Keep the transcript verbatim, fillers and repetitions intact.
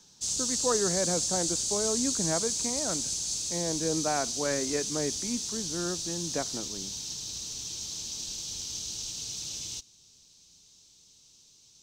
For before your head has time to spoil, you can have it canned. And in that way, it might be preserved indefinitely.